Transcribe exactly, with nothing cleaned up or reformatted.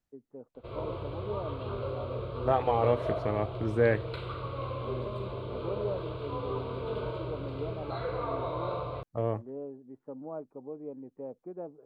ت- تختار الكابوريا ولا لا ما السعودية؟ اعرفش بصراحة ازاي. الكابوريا ال- اللي بتبقى مليانة لحمة من جوه، اه. اللي هي بيسموها الكابوريا النتاب كده.